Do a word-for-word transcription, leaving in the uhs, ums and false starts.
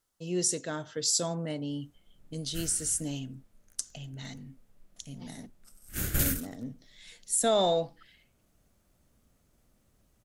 use it, God, for so many. In Jesus' name, amen. Amen. Amen. So